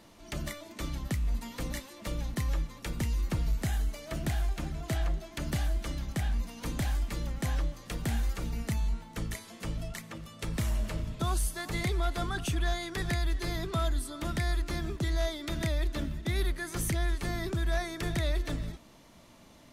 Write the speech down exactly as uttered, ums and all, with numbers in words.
Dost dediğim adama küreğimi verdim, arzumu verdim, dileğimi verdim. Bir kızı sevdim, yüreğimi verdim.